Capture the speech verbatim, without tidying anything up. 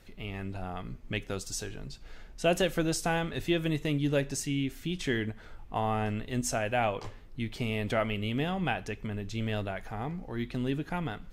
and um, make those decisions. So that's it for this time. If you have anything you'd like to see featured on Inside Out, you can drop me an email, matt dickman at gmail dot com, or you can leave a comment.